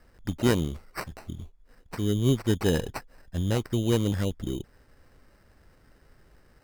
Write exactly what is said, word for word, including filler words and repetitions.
Begin, said he, to remove the dirt, and make the women help you.